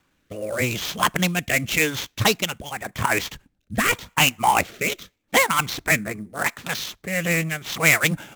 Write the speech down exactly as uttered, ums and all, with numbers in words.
He's slapping him at dentures, taking a bite of toast. That ain't my fit. Then I'm spending breakfast spitting and swearing